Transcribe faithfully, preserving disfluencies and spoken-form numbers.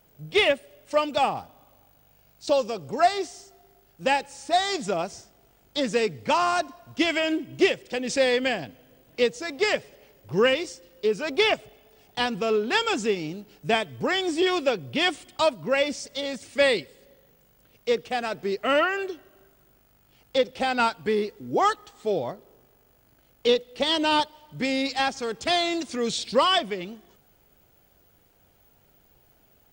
gift from God. So the grace that saves us is a God-given gift. Can you say amen? It's a gift. Grace is a gift. And the limousine that brings you the gift of grace is faith. It cannot be earned. It cannot be worked for. It cannot be ascertained through striving.